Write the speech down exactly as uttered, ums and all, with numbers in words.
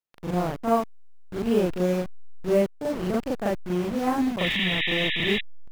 그래서 우리에게 왜 꼭 이렇게까지 해야 하는 것이냐고 우리